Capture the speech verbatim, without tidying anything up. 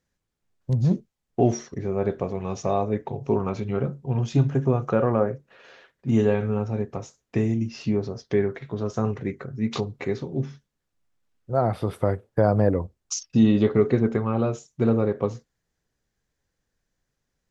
Ujú. Uf, esas arepas son asadas de como por una señora. Uno siempre que va a carro la ve. Y ella vende unas arepas deliciosas, pero qué cosas tan ricas. Y con queso, uf. Ah, eso está, queda melo. Sí, yo creo que ese tema de las, de las arepas